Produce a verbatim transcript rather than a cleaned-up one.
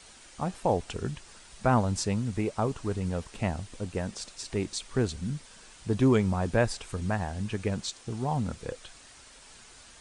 I faltered, balancing the outwitting of camp against State's prison, the doing my best for Madge against the wrong of it.